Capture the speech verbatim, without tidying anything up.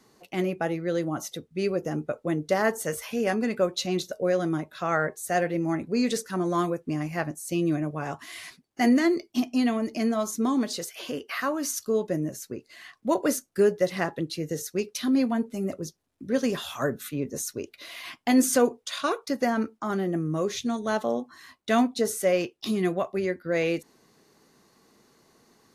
anybody really wants to be with them. But when Dad says, hey, I'm going to go change the oil in my car Saturday morning, will you just come along with me? I haven't seen you in a while. And then, you know, in, in those moments, just, hey, how has school been this week? What was good that happened to you this week? Tell me one thing that was really hard for you this week. And so talk to them on an emotional level. Don't just say, you know, what were your grades?